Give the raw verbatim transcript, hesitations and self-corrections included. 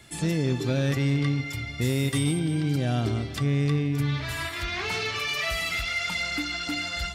से भरी तेरी आंखें।